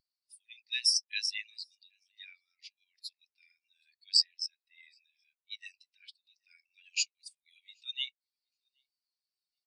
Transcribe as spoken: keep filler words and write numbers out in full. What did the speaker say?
forint lesz. Ez én azt gondolom, hogy Elváros arculatán, közérzetén, identitástudatán nagyon sokat fog javítani.